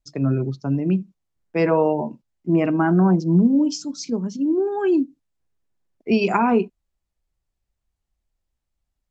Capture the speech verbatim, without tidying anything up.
que no le gustan de mí, pero mi hermano es muy sucio, así muy, y ay,